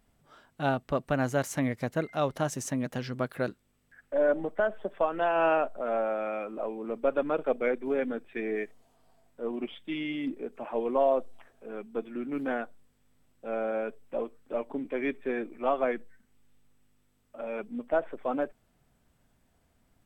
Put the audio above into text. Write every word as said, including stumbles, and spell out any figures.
په نظر څنګه کتل او تاسې څنګه تجربه کړل؟ متاسفانه او له بده مرغه باید ووایم چې وروستي تحولات بدلونونه او کوم تغییر چې راغی متاسفانه